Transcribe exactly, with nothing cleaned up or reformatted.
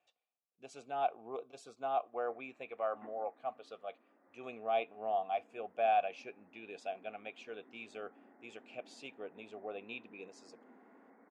This is not this is not where we think of our moral compass of like doing right and wrong. I feel bad. I shouldn't do this. I'm going to make sure that these are these are kept secret and these are where they need to be. And this is a,